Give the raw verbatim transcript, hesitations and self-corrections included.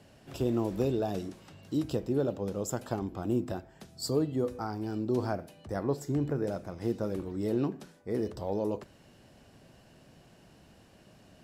que nos dé like y que active la poderosa campanita. Soy Joan Andújar, te hablo siempre de la tarjeta del gobierno, eh, de todo lo que